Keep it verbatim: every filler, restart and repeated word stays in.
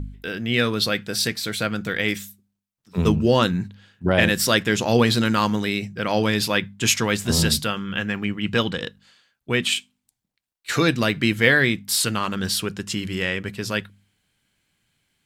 uh, Neo was like the sixth or seventh or eighth, mm. the one. Right. And it's like there's always an anomaly that always like destroys the mm. system, and then we rebuild it, which could like be very synonymous with the T V A, because like